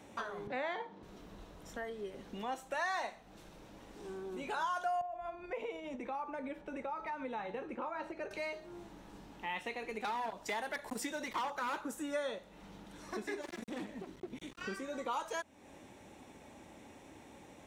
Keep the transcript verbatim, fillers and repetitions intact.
है? सही है, मस्त है। दिखा दो मम्मी, दिखाओ अपना गिफ्ट तो दिखाओ, क्या मिला है इधर, दिखाओ ऐसे करके, ऐसे करके दिखाओ, चेहरे पे खुशी तो दिखाओ, कहाँ खुशी है, खुशी तो खुशी तो दिखाओ चेहरे।